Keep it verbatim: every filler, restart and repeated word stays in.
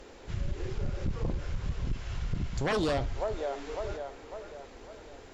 Твоя. Твоя. Твоя.